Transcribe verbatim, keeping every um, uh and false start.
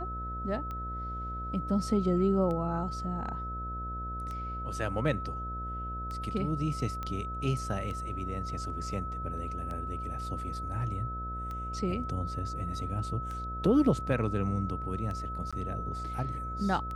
¿ya? Entonces yo digo, wow, o sea... O sea, momento. Es que ¿Qué? Tú dices que esa es evidencia suficiente para declarar de que la Sofía es un alien. Sí. Entonces, en ese caso, todos los perros del mundo podrían ser considerados aliens. No,